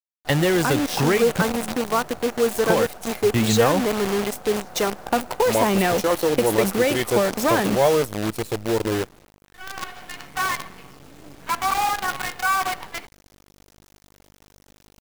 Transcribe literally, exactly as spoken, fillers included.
And there is a great... Of course. Do you know? Of course I know. It's the Great Court Run.